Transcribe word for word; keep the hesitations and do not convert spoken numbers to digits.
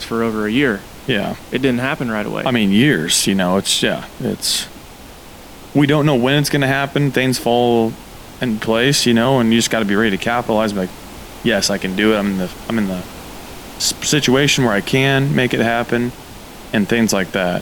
for over a year. Yeah. It didn't happen right away. I mean, years, you know, it's, yeah, it's, we don't know when it's going to happen. Things fall in place, you know, and you just got to be ready to capitalize. Like, yes, I can do it. I'm in the, I'm in the situation where I can make it happen and things like that.